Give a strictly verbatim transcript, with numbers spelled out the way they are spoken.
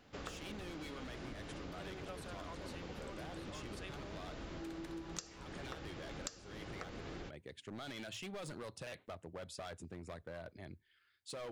She knew we were making extra money because we talked to people about that, and she was kind of like, how can I do that? Is there anything I can do to make extra money? Now, she wasn't real tech about the websites and things like that. And so